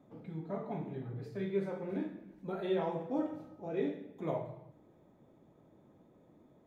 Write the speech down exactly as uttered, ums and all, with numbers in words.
Q का complement. इस तरीके से अपन ने ए आउटपुट और ए क्लॉक